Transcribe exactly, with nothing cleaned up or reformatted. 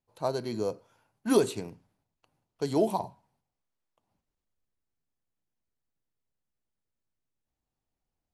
他的这个热情和友好。